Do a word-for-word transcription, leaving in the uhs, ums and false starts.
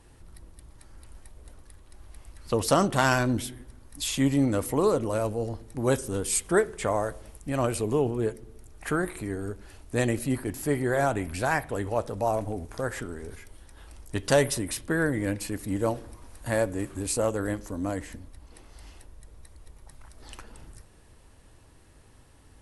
So sometimes shooting the fluid level with the strip chart, you know, is a little bit trickier than if you could figure out exactly what the bottom hole pressure is. It takes experience if you don't have the, this other information.